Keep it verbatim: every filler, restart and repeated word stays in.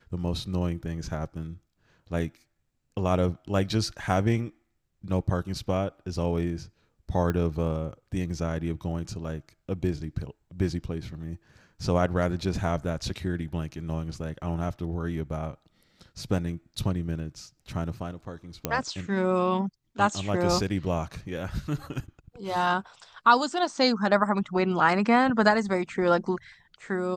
the most annoying things happen. Like a lot of like just having no parking spot is always part of uh, the anxiety of going to like a busy busy place for me. So I'd rather just have that security blanket, knowing it's like I don't have to worry about spending twenty minutes trying to find a parking spot. That's and, true. That's on, on true. Like a city block. Yeah. Yeah. I was gonna say never having to wait in line again, but that is very true. Like l- true.